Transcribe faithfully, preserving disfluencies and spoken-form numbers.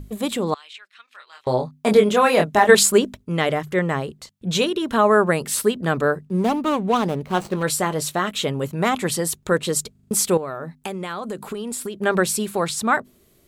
Visualize your comfort level and enjoy a better sleep night after night. J D Power ranks Sleep Number number one in customer satisfaction with mattresses purchased in-store. And now the Queen Sleep Number C four Smart